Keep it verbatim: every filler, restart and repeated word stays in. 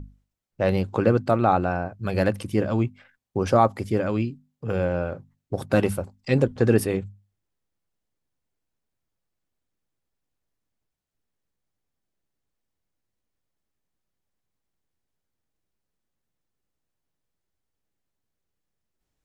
يعني الكلية بتطلع على مجالات كتير قوي وشعب كتير قوي آه، مختلفة. انت بتدرس ايه؟